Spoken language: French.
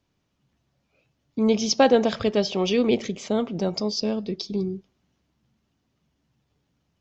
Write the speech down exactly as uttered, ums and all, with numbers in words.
Il n'existe pas d'interprétation géométrique simple d'un tenseur de Killing.